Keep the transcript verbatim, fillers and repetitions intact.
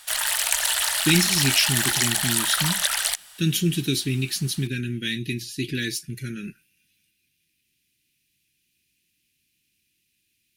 Wenn Sie sich schon betrinken müssen, dann tun Sie das wenigstens mit einem Wein, den Sie sich leisten können.